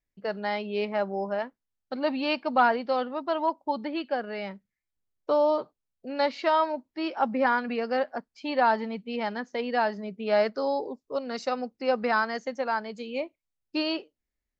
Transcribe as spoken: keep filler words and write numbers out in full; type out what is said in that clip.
करना है, ये है वो है, मतलब ये एक बाहरी तौर पे, पर वो खुद ही कर रहे हैं। तो नशा मुक्ति अभियान भी अगर अच्छी राजनीति है ना, सही राजनीति आए, तो उसको नशा मुक्ति अभियान ऐसे चलाने चाहिए कि